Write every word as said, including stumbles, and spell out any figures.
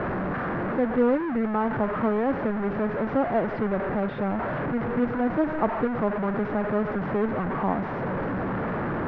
The growing demand for courier services also adds to the pressure, with businesses opting for motorcycles to save on costs.